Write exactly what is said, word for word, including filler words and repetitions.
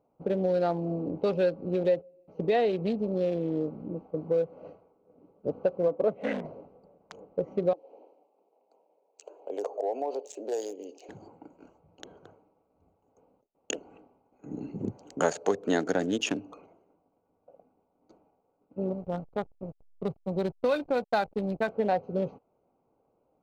напрямую нам тоже являть себя и видение, и ну, как бы вот такой вопрос. Спасибо. Легко может себя явить. Господь не ограничен. Ну да, как просто говорит, только так и никак иначе.